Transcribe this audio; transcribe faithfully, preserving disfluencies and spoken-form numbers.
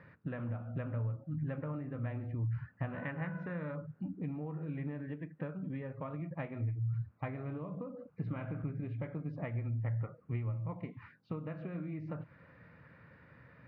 lambda. Lambda one. Lambda one is the magnitude, and and hence uh, in more linear algebraic terms we are calling it eigenvalue. Eigenvalue of this matrix with respect to this eigenvector v one. Okay, so that's where we.